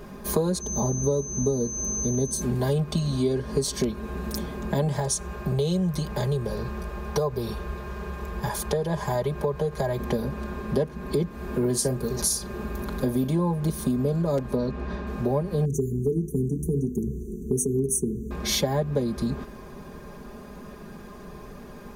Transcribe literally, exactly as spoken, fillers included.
first aardvark birth in its ninety-year history, and has named the animal Dobby after a Harry Potter character that it resembles. A video of the female aardvark born in January twenty twenty-two was also shared by the